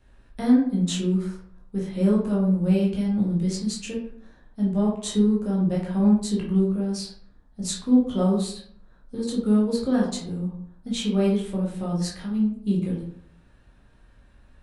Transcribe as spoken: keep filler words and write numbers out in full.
And, in truth, with Hale going away again on a business trip, and Bob too gone back home to the bluegrass, and school closed, the little girl was glad to go, and she waited for her father's coming eagerly.